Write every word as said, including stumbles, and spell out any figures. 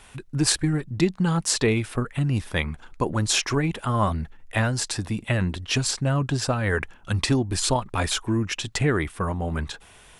The Spirit did not stay for anything, but went straight on, as to the end just now desired, until besought by Scrooge to tarry for a moment.